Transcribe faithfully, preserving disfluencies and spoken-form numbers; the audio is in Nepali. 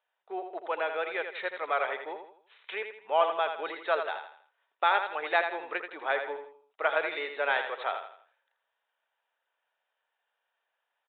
को उपनगरीय क्षेत्रमा रहेको स्ट्रिप मलमा गोली चल्दा पाँच महिलाको मृत्यु भएको प्रहरीले जनाएको छ।